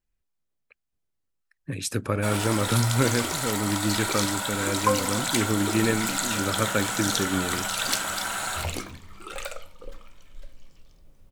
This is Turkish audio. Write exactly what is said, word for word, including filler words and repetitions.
Ya işte para harcamadan olabildiğince fazla para harcamadan yapabileceğin en rahat aktivite bir nevi.